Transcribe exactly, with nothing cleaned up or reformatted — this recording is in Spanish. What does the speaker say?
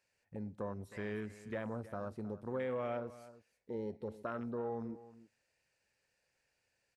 Entonces ya hemos estado haciendo pruebas, eh, tostando